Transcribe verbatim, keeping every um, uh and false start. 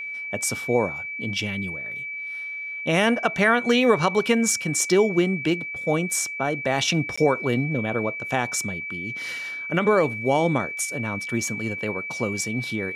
at Sephora in January. And apparently, Republicans can still win big points by bashing Portland, no matter what the facts might be. A number of Walmarts announced recently that they were closing here